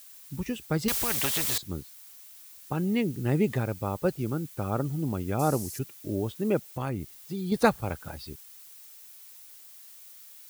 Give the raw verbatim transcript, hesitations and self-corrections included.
بہٕ چھُس پٔزی پٲٹھۍ دُژیتس منز پننہِ نوِ گرٕ باپت یمن تارن ہُند معیار وُچھِتھ اوس نہٕ مےٚ پے زِ ییژاہ فرق آسہِ ۔